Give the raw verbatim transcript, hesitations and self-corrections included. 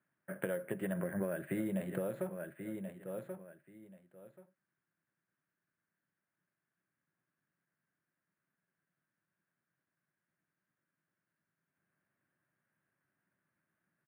Pero ¿qué tienen, por ejemplo, delfines y todo eso? Delfines y todo eso. Delfines y todo eso.